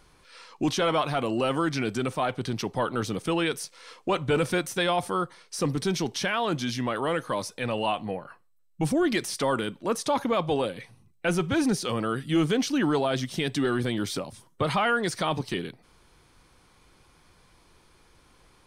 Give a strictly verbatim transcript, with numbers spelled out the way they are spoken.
We'll chat about how to leverage and identify potential partners and affiliates, what benefits they offer, some potential challenges you might run across, and a lot more. Before we get started, let's talk about Belay. As a business owner, you eventually realize you can't do everything yourself, but hiring is complicated.